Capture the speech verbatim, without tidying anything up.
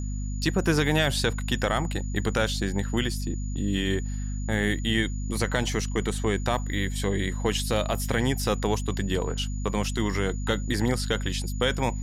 Типа ты загоняешься в какие-то рамки и пытаешься из них вылезти, и, и заканчиваешь какой-то свой этап, и все, и хочется отстраниться от того, что ты делаешь, потому что ты уже как, изменился как личность. Поэтому